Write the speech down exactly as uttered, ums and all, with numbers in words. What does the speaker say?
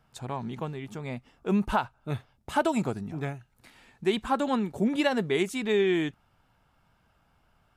처럼 이거는 일종의 음파, 네. 파동이거든요. 네. 근데 이 파동은 공기라는 매질을